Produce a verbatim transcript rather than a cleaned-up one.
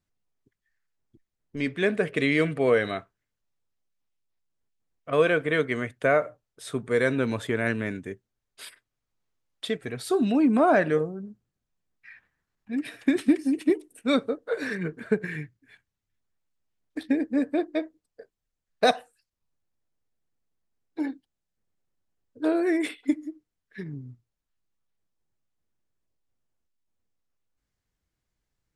Mi planta escribió un poema. Ahora creo que me está superando emocionalmente. Che, pero son muy malos. Ay.